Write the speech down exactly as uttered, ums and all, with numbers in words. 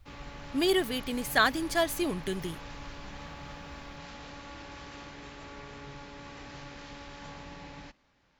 మీరు వీటిని సాధించాల్సి ఉంటుంది.